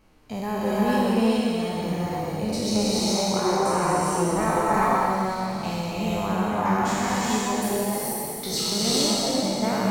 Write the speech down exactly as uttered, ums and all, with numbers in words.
And I believe in interchangeable ideas out loud. And you know, I'm, I'm trying to keep this discrimination and not